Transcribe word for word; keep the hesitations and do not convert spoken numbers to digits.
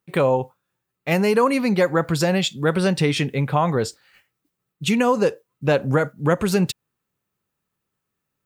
go, and they don't even get representation representation in Congress. Do you know that that rep- representation